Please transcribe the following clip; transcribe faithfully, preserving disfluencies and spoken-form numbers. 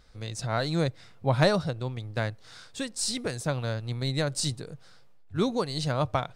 没差，因为我还有很多名单，所以基本上呢，你们一定要记得，如果你想要把